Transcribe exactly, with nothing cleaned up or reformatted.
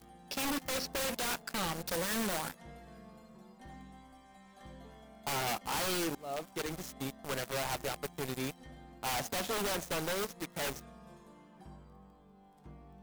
candy face bear dot com to learn more. Uh, I love getting to speak whenever I have the opportunity, uh, especially on Sundays, because